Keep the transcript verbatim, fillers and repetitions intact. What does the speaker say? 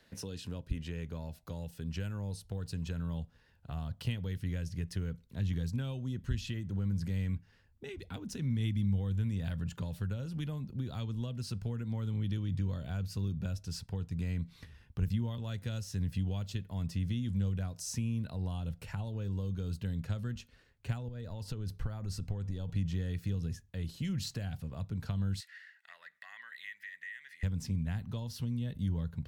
Cancellation of L P G A golf, golf in general, sports in general. Uh, can't wait for you guys to get to it. As you guys know, we appreciate the women's game. Maybe I would say maybe more than the average golfer does. We don't. We I would love to support it more than we do. We do our absolute best to support the game. But if you are like us and if you watch it on T V, you've no doubt seen a lot of Callaway logos during coverage. Callaway also is proud to support the L P G A. Fields a, a huge staff of up and comers uh, like Bomber and Van Dam. If you haven't seen that golf swing yet, you are completely